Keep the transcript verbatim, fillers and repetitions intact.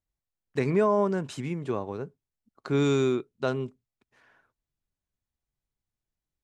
냉면은 비빔 좋아하거든? 그, 난